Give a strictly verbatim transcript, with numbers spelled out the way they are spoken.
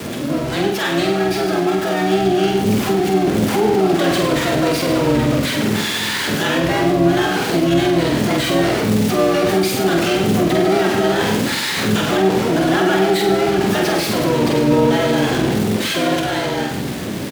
आणि प्राण्यांचं दमन करणे हे खूप खूप महत्त्वाची गोष्ट आहे पैसे कमवण्यापेक्षा. कारण तुम्हाला कधी नाही मिळत त्याशिवाय मागे कुठेतरी आपल्याला आपण घराबाहेर सुद्धा इतकाच असतो बोलायला शेअर करायला.